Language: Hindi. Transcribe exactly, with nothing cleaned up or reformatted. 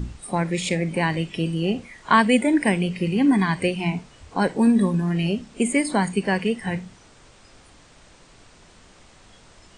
और विश्वविद्यालय के लिए आवेदन करने के लिए मनाते हैं और उन दोनों ने इसे स्वास्तिका के घर